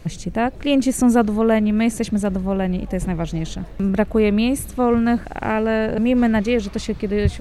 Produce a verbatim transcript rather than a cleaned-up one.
Tak? Klienci są zadowoleni, my jesteśmy zadowoleni i to jest najważniejsze. Brakuje miejsc wolnych, ale miejmy nadzieję, że to się kiedyś